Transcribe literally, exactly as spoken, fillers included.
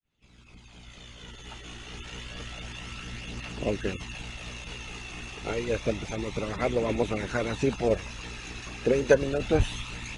Ok, ahí ya está empezando a trabajar, lo vamos a dejar así por treinta minutos.